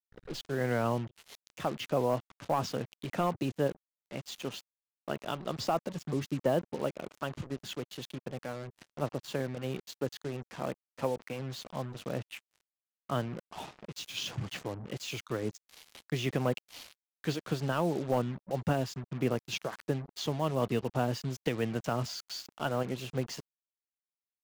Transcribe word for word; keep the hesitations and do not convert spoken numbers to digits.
screwing around, couch cover, classic. You can't beat it. It's just like I'm I'm sad that it's mostly dead, but like thankfully the Switch is keeping it going, and I've got so many split screen co- co-op games on the Switch, and oh, it's just so much fun. It's just great because you can like because because now one one person can be like distracting someone while the other person's doing the tasks, and I think it just makes it